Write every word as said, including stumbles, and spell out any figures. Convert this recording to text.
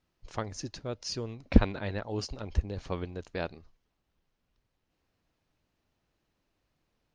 Fangsituation kann eine Außenantenne verwendet werden.